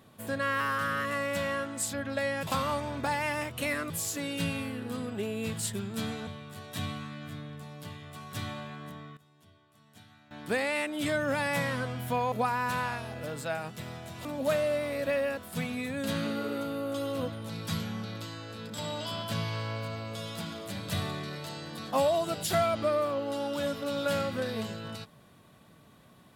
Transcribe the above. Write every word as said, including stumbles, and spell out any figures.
Then I answered, let on back and see who needs who. Then you ran for a while as I waited for you. Oh, the trouble with loving